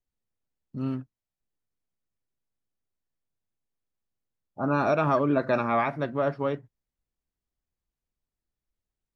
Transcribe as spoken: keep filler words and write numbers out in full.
مم. انا انا هقول لك، انا هبعت لك بقى شويه